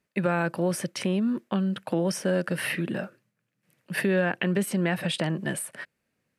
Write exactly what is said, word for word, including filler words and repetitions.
über große Themen und große Gefühle. Für ein bisschen mehr Verständnis.